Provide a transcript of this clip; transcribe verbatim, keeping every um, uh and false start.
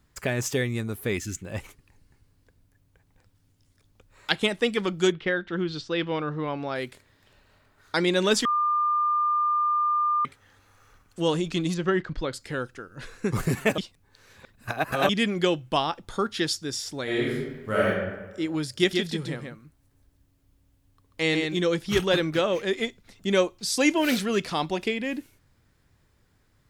It's kind of staring you in the face, isn't it? I can't think of a good character who's a slave owner who I'm like, I mean, unless you're like, well, he can, he's a very complex character. uh, he didn't go buy, purchase this slave. Right. It was gifted, gifted to, to him. him. And, and, you know, if he had let him go, it, it, you know, slave owning is really complicated.